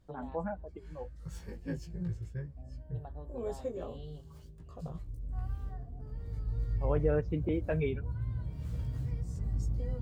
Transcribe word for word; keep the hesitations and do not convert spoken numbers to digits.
làm có hát có chịu nổi 세게 지금 해서 세 nhưng mà thôi từ 왜 세 개야? 가다. Thôi giờ xin chị ta nghỉ rồi.